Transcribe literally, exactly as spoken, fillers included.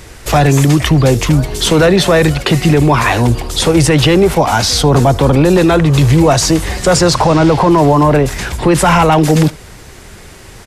firing libu two by two. So that is why reketile mo high. So it's a journey for us. So re batore le lena le di viewers tsa se se khona le khono bona re go etsahalang go